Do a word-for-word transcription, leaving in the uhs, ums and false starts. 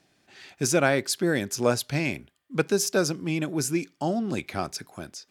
is that I experience less pain. But this doesn't mean it was the only consequence.